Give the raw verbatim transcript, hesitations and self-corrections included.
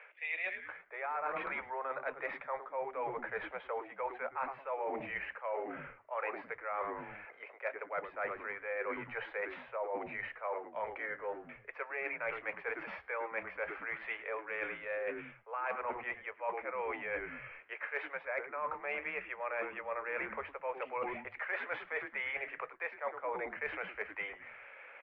Serious? They are actually running a discount code over Christmas, so if you go to at Soho Juice Co on Instagram, you can get the website through there, or you just search Soho Juice Co on Google. It's a really nice mixer, it's a still mixer, fruity, it'll really uh, liven up your, your vodka or your, your Christmas eggnog maybe, if you want to if you want to really push the boat up. But it's Christmas fifteen, if you put the discount code in, Christmas fifteen.